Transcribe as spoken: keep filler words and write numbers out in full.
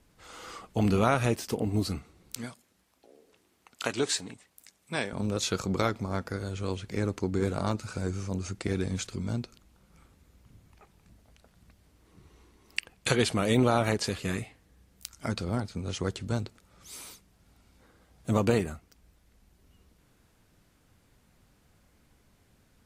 Om de waarheid te ontmoeten. Ja. Het lukt ze niet. Nee, omdat ze gebruik maken, zoals ik eerder probeerde aan te geven, van de verkeerde instrumenten. Er is maar één waarheid, zeg jij. Uiteraard, en dat is wat je bent. En wat ben je dan?